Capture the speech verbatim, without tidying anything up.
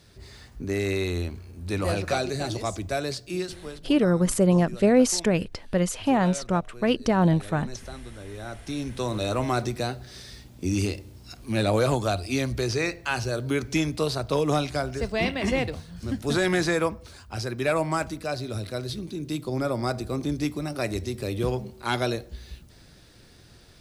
de, de los alcaldes en sus capitales y después. Peter was sitting up very straight, but his hands dropped right down in front. Donde había tinto, donde había aromática, y dije, me la voy a jugar. Y empecé a servir tintos a todos los alcaldes. Se fue de mesero. Me puse de mesero a servir aromáticas y los alcaldes, sí, un tintico, una aromática, un tintico, una galletica, y yo, hágale.